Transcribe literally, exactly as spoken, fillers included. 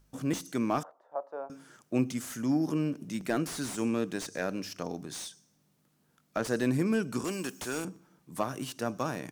noch nicht gemacht hatte, und die Fluren die ganze Summe des Erdenstaubes. Als er den Himmel gründete, war ich dabei.